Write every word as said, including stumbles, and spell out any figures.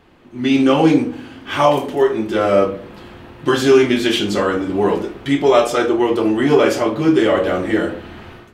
Me knowing how important uh, Brazilian musicians are in the world. People outside the world don't realize how good they are down here.